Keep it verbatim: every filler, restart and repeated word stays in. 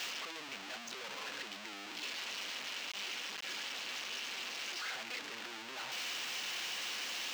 ก็ยังเห็นลำตัวปกติดีใครจะไปรู้ล่ะ